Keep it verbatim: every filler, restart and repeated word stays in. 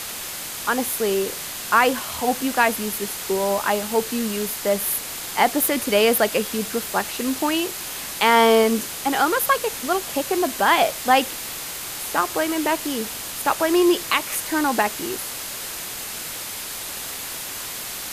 honestly, I hope you guys use this tool. I hope you use this episode today as like a huge reflection point and and almost like a little kick in the butt. Like, stop blaming Becky. Stop blaming the external Beckys.